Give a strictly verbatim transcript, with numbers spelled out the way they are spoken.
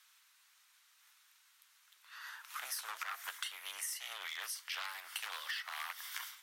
Please look up the T V series Giant Killer Shark.